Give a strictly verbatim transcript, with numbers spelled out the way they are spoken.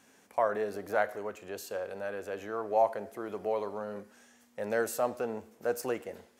part is exactly what you just said, and that is as you're walking through the boiler room and there's something that's leaking,